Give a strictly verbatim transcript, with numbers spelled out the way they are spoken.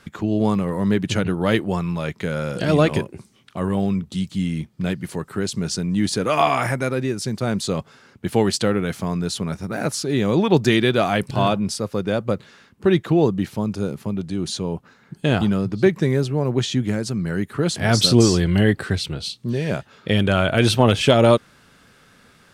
cool one, or, or maybe try to write one like uh, I like know, it. Our own geeky Night Before Christmas. And you said, oh, I had that idea at the same time. So before we started, I found this one. I thought that's you know a little dated, an iPod yeah. and stuff like that, but pretty cool. It'd be fun to fun to do. So yeah, you know, the big thing is we want to wish you guys a Merry Christmas. Absolutely, that's, a Merry Christmas. Yeah, and uh, I just want to shout out